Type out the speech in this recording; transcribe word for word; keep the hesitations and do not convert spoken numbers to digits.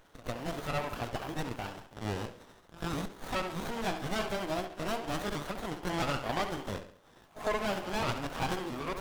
때문에 이 사람은 가지 안 됩니다. 예. 한 누군가 이날 되면 저는 와서도 삼천육백 만원을 넘었는데 코로나로 그냥 아니면 다른 이유로